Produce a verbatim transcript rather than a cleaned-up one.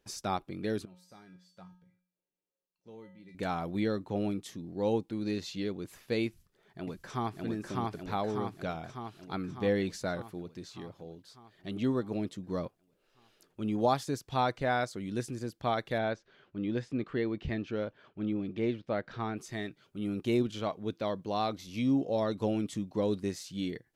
stopping. There's no sign of stopping. Glory be to God. We are going to roll through this year with faith and with confidence and with, conf- and with the power conf- of God. I'm very excited for what this year holds. And you are going to grow. When you watch this podcast or you listen to this podcast, when you listen to Create with Kendra, when you engage with our content, when you engage with our, with our blogs, you are going to grow this year.